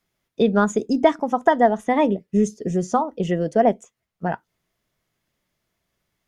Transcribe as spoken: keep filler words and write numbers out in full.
Et ben, c'est hyper confortable d'avoir ces règles. Juste, je sens et je vais aux toilettes. Voilà.